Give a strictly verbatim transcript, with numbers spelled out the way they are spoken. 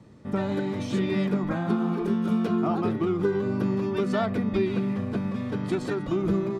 Shit around. I'm as blue as I can be, just as blue.